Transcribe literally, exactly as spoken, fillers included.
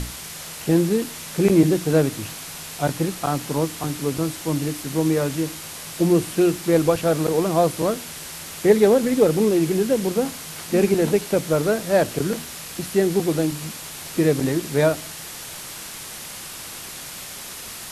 Kendi kliniğinde tedavi etmiştir. Artrit, artroz, ankilozan, spondilit, fibromiyalji, omuz, sırt, bel, baş ağrıları olan hastalar belge var, bilgi var. Bununla ilgili de burada dergilerde, kitaplarda her türlü isteyen Google'dan girebilir veya